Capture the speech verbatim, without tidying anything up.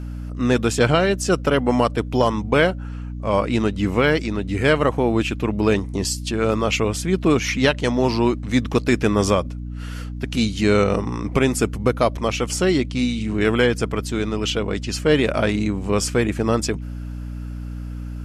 не досягається, треба мати план Б, іноді В, іноді Г, враховуючи турбулентність нашого світу, як я можу відкотити назад. Такий принцип бекап наше все, який, виявляється, працює не лише в ай ті-сфері, а й в сфері фінансів.